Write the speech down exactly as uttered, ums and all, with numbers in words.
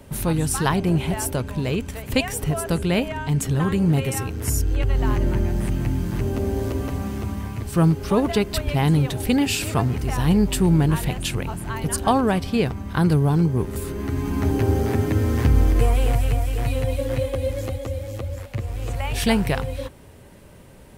For your sliding headstock lathe, fixed headstock lathe and loading magazines. From project planning to finish, from design to manufacturing. It's all right here, under one roof. Schlenker.